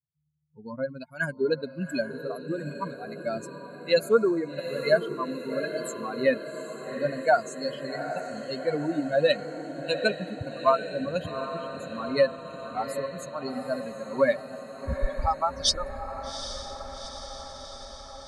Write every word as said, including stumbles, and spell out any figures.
ugu horreyn madaxweynaha dowladda Puntland Dr Cabdiweli Maxamed Cali Gaas ayaa soo dhaweeyay madaxweynayaasha maamul goboleedyada Soomaaliyeed mudane Gaas ayaa sheegay in dadkan ay garab u yimaadeen qaybgalka shirka labaad ee madasha wadashada Soomaaliyeed kaas oo ka soconaya magaalada Garowe waxaa maanta sharaf